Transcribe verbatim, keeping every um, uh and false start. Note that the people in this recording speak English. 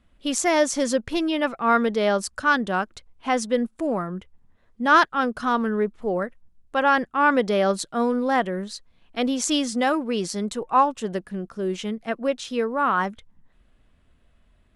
He says his opinion of Armadale's conduct has been formed not on common report, but on Armadale's own letters, and he sees no reason to alter the conclusion at which he arrived